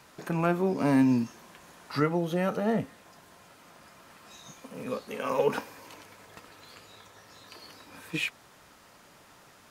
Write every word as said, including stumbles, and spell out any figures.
second level and dribbles out there. You got the old fish